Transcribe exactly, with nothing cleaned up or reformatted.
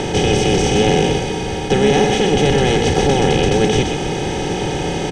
P C C A. The reaction generates chlorine, which you